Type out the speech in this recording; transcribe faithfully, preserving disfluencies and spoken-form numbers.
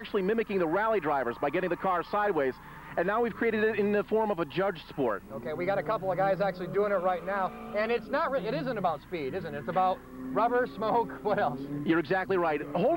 actually mimicking the rally drivers by getting the car sideways, and now we've created it in the form of a judge sport. Okay, we got a couple of guys actually doing it right now, and it's not. It isn't about speed, isn't it? It's about rubber, smoke. What else? You're exactly right. Hold